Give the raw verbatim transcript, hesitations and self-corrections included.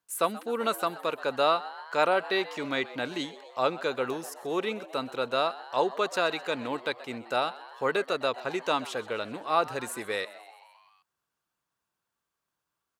ಸಂಪೂರ್ಣ ಸಂಪರ್ಕದ ಕರಾಟೆ ಕ್ಯುಮೈಟ್ನಲ್ಲಿ, ಅಂಕಗಳು ಸ್ಕೋರಿಂಗ್ ತಂತ್ರದ ಔಪಚಾರಿಕ ನೋಟಕ್ಕಿಂತ ಹೊಡೆತದ ಫಲಿತಾಂಶಗಳನ್ನು ಆಧರಿಸಿವೆ.